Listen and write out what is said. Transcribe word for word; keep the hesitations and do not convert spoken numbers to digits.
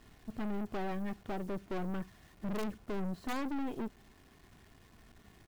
también puedan actuar de forma responsable y